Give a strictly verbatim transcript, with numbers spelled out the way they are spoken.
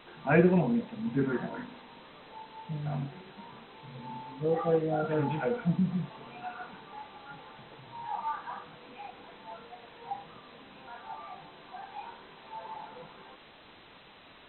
ああいうところも見ておいた方がいい。業界が大事。